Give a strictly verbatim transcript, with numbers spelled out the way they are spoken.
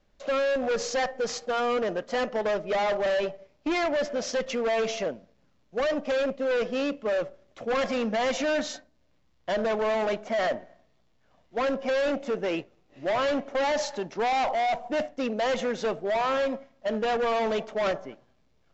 stone was set the stone in the temple of Yahweh, here was the situation. One came to a heap of twenty measures, and there were only ten. One came to the wine press to draw off fifty measures of wine, and there were only twenty.